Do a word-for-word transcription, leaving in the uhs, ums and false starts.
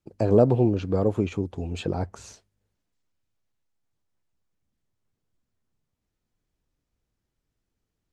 اغلبهم مش بيعرفوا يشوطوا، مش العكس.